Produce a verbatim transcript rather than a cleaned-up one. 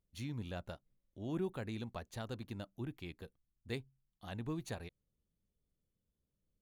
രുചിയുമില്ലാത്ത, ഓരോ കടിയിലും പശ്ചാത്തപിക്കുന്ന ഒരു കേക്ക് ദേ അനുഭവിച്ചറിയാം.